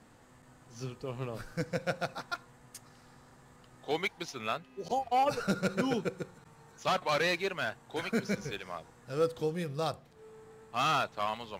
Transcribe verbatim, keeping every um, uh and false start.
Zırtorna. Komik misin lan? Oha abi. Yuh. Sarp araya girme. Komik misin Selim abi? Evet komiyim lan. Ha tamam o zaman.